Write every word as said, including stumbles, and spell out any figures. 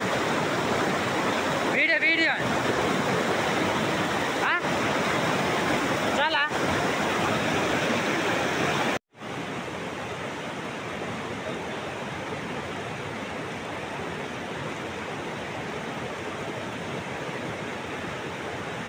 video video हा चला